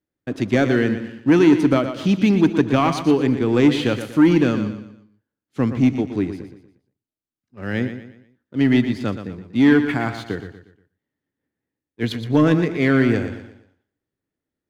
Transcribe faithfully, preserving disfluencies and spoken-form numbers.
together. And really, it's about keeping with the gospel in Galatia, freedom from people-pleasing. All right? Let me read you something. Dear pastor, there's one area